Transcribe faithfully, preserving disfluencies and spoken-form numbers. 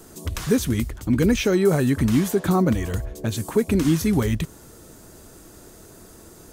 This week, I'm going to show you how you can use the Combinator as a quick and easy way to